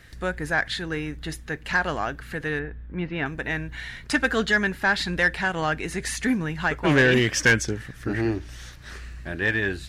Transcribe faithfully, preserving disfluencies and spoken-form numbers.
book is actually just the catalog for the museum, but in typical German fashion, their catalog is extremely high quality. Very extensive, for mm-hmm. sure. And it is